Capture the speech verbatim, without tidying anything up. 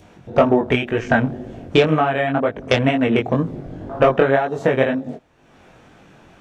തമ്പൂട്ടി Krishnan, M Narayana Bhat, N A Nellikunnu, doctor Rajasekharan,